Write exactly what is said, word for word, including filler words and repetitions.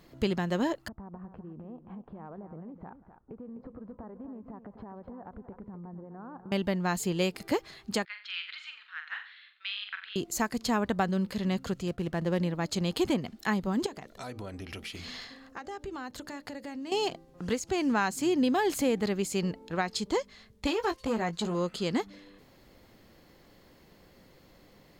පිළිබඳව කතා බහ කිරීමේ හැකියාව ලැබෙන නිසා. ඉතින් සුපුරුදු පරිදි මේ සාකච්ඡාවට අපිත් එක්ක සම්බන්ධ වෙනවා මෙල්බන් වාසී ලේඛක ජගන් ජයේන්ද්‍රසිංහ මහතා. මේ අපි සාකච්ඡාවට බඳුන් කරන කෘතිය පිළිබඳව නිර්වචනය කෙරෙන්න. ආයුබෝවන් ජගන්. ආයුබෝවන් දිල්රුක්ෂි. අද අපි මාතෘකා කරගන්නේ බ්‍රිස්බේන් වාසී නිමල් සේදර විසින් රචිත තේවත්තේ රජුරෝ කියන